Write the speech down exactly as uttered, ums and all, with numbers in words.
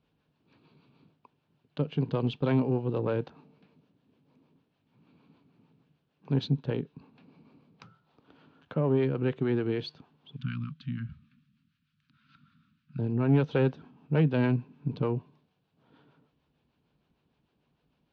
touch and turn, bring it over the lead, nice and tight. Cut away or break away the waste, it's entirely up to you. Then run your thread right down until